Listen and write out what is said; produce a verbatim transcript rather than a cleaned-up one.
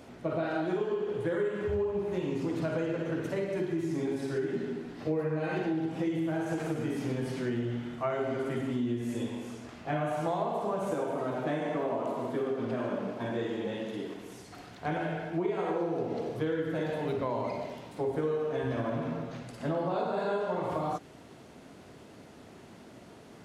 But that little, very important things which have either protected this ministry or enabled key facets of this ministry over the fifty years since. And I smile to myself and I thank God for Philip and Helen and their unique gifts. And we are all very thankful to God for Philip and Helen. And although they don't want to fast